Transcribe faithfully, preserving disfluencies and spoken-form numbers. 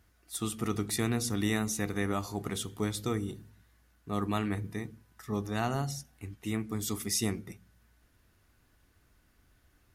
Sus producciones solían ser de bajo presupuesto y, normalmente, rodadas en tiempo insuficiente.